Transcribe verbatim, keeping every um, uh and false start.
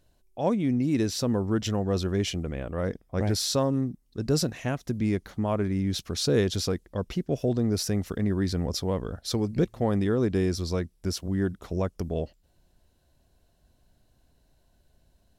all you need is some original reservation demand, right? Like right. just some, it doesn't have to be a commodity use per se. It's just like, are people holding this thing for any reason whatsoever? So with Bitcoin, the early days was like this weird collectible.